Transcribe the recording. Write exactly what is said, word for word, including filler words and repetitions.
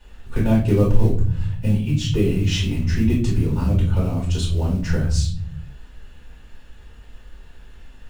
could not give up hope, and each day she entreated to be allowed to cut off just one tress.